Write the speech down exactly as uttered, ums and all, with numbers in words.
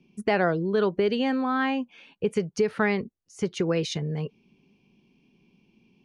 that are little bitty and lie, it's a different situation. They